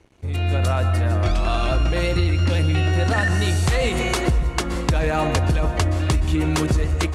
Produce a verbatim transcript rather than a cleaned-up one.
राजा मेरी कहीं रानी गया मतलब दिखी मुझे